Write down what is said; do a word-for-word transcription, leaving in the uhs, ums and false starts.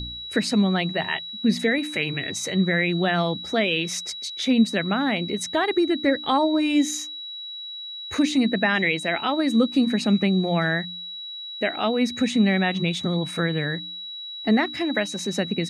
for someone like that, who's very famous and very well placed, to change their mind, it's got to be that they're always pushing at the boundaries. They're always looking for something more. They're always pushing their imagination a little further. And that kind of restlessness, I think, is